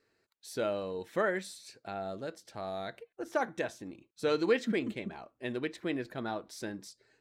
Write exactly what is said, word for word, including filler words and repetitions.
So first, uh, let's talk. Let's talk Destiny. So the Witch Queen came out, and the Witch Queen has come out since